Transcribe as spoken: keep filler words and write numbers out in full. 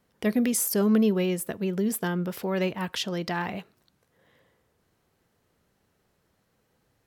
There can be so many ways that we lose them before they actually die.